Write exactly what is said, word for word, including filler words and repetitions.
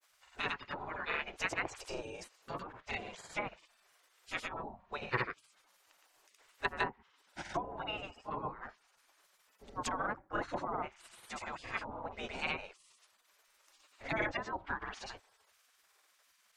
Detectives of the safe show with the police are directly close to how we behave. Your digital person